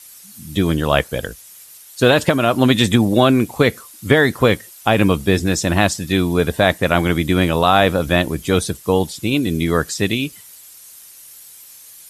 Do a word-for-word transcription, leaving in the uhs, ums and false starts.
doing your life better. So that's coming up. Let me just do one quick, very quick item of business, and it has to do with the fact that I'm going to be doing a live event with Joseph Goldstein in New York City